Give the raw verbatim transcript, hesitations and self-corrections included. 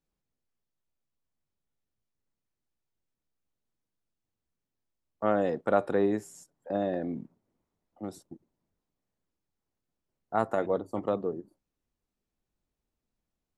Ah, é, pra três. É, assim. Ah, tá, agora são pra dois.